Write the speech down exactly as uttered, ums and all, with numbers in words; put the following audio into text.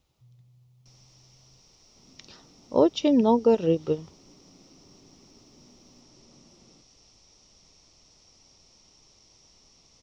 Очень много рыбы.